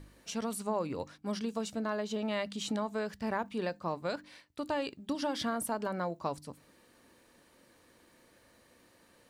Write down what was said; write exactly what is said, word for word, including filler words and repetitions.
rozwoju, możliwość wynalezienia jakichś nowych terapii lekowych, tutaj duża szansa dla naukowców.